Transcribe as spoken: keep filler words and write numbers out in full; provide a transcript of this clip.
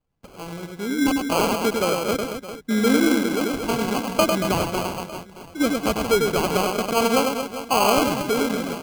زیادہ